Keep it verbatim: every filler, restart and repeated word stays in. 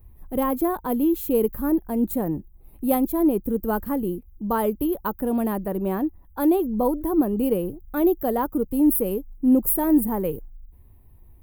राजा अली शेरखान अंचन यांच्या नेतृत्वाखाली बाल्टी आक्रमणादरम्यान अनेक बौद्ध मंदिरे आणि कलाकृतींचे नुकसान झाले.